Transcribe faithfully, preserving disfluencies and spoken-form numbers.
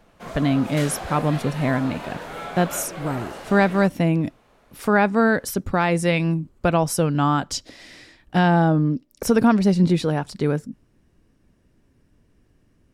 happening is problems with hair and makeup. That's right. Forever a thing, forever surprising, but also not. Um, so the conversations usually have to do with